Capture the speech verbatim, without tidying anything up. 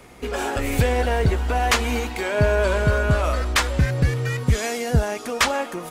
Feel your body, girl.